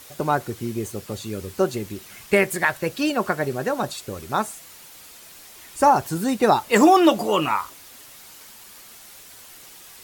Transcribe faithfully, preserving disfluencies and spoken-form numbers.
アットマーク ティービーエスドットシーオードットジェーピー 哲学的の係までお待ちしております。さあ、続いては、絵本のコーナー。